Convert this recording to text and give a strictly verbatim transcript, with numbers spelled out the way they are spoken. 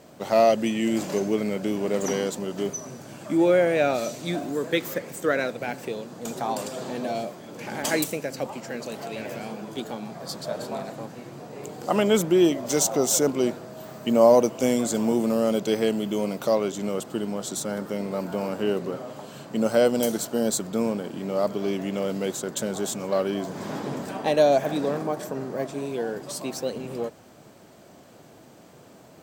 How I be used, but willing to do whatever they ask me to do. You were uh, you were a big threat out of the backfield in college, and uh, how do you think that's helped you translate to the N F L and become a success in the N F L? I mean, it's big just because simply, you know, all the things and moving around that they had me doing in college, you know, it's pretty much the same thing that I'm doing here. But, you know, having that experience of doing it, you know, I believe, you know, it makes that transition a lot easier. And uh, have you learned much from Reggie or Steve Slayton? Who are